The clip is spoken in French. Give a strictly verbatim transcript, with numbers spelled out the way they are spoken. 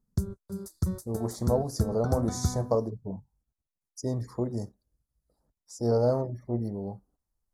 Le Orochimaru, c'est vraiment le chien par défaut. C'est une folie. C'est vraiment une folie, gros.